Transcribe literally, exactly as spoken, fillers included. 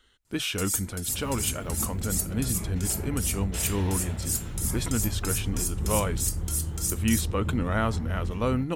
This show contains childish adult content and is intended for immature, mature audiences. Listener discretion is advised. The views spoken are ours and ours alone, not